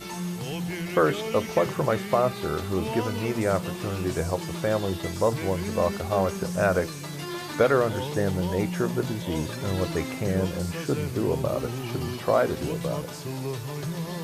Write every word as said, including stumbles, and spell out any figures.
First, a plug for my sponsor, who has given me the opportunity to help the families and loved ones of alcoholics and addicts better understand the nature of the disease and what they can and shouldn't do about it, shouldn't try to do about it.